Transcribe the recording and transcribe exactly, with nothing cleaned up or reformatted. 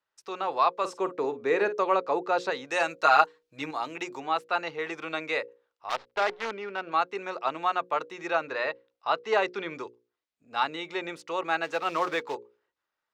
ವಸ್ತುನ ವಾಪಸ್ ಕೊಟ್ಟು ಬೇರೆ ತಗೊಳಕ್ ಅವಕಾಶ ಇದೆ ಅಂತ ನಿಮ್ ಅಂಗ್ಡಿ ಗುಮಾಸ್ತಾನೇ ಹೇಳಿದ್ರು ನಂಗೆ. ಅಷ್ಟಾಗ್ಯೂ ನೀವ್ ನನ್ ಮಾತಿನ್ ಮೇಲ್ ಅನುಮಾನ ಪಡ್ತಿದೀರ ಅಂದ್ರೆ ಅತಿ ಆಯ್ತು ನಿಮ್ದು. ನಾನೀಗ್ಲೇ ನಿಮ್ ಸ್ಟೋರ್ ಮ್ಯಾನೇಜರ್ನ ನೋಡ್ಬೇಕು.